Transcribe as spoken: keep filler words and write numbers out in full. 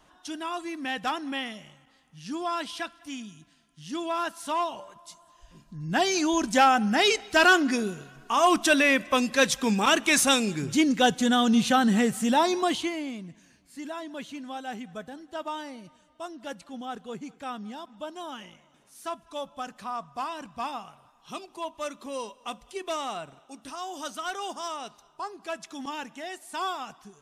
चुनावी मैदान में युवा शक्ति, युवा सोच, नई ऊर्जा, नई तरंग। आओ चले पंकज कुमार के संग, जिनका चुनाव निशान है सिलाई मशीन। सिलाई मशीन वाला ही बटन दबाएं, पंकज कुमार को ही कामयाब बनाएं। सबको परखा बार बार, हमको परखो अब की बार। उठाओ हजारों हाथ पंकज कुमार के साथ।